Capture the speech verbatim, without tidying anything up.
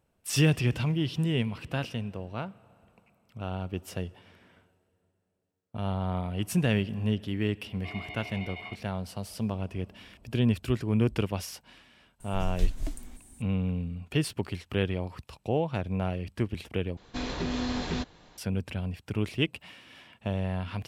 За тэгээд хамгийн ихний Магдалины дууга аа бид сая аа эзэн Давидны гивэг хэмээх Магдалины дууг хүлээн аван сонссон байгаа. Тэгээд бидний нэвтрүүлэг өнөөдөр бас аа Facebook хэлбэрээр явагдахгүй, харин YouTube хэлбэрээр явагдсан өнөөдрийн нэвтрүүлгийг хамт